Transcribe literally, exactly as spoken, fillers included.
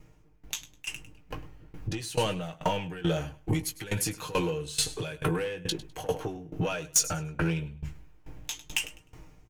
This one na umbrella with plenty colors like red, purple, white and green.